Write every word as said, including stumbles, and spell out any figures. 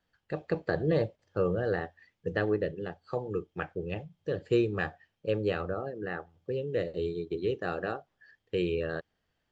cấp cấp tỉnh em thường là người ta quy định là không được mặc quần ngắn, tức là khi mà em vào đó em làm cái vấn đề về giấy tờ đó thì